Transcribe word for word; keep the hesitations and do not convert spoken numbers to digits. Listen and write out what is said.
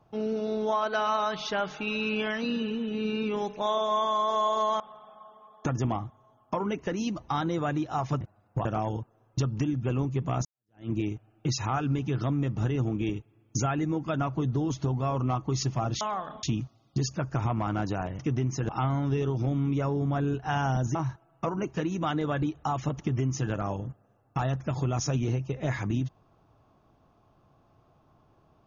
वला शफीई युता। तर्जुमा, और उन्हें करीब आने वाली आफत डराओ जब दिल गलों के पास जाएंगे, इस हाल में कि गम में भरे होंगे। जालिमों का ना कोई दोस्त होगा और ना कोई सिफारिशी जिसका कहा माना जाए के दिन से। आंज़िरहुम यौमल आज़िफ़ा, और उन्हें करीब आने वाली आफत के दिन से डराओ। आयत का खुलासा यह है कि ए हबीब